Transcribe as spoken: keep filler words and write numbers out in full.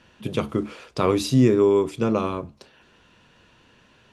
Te dire que tu as réussi euh, au final à,